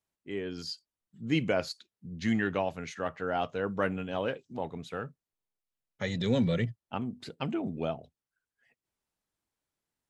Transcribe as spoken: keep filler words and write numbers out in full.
is the best junior golf instructor out there, Brendan Elliott. Welcome, sir. How you doing, buddy? I'm I'm doing well.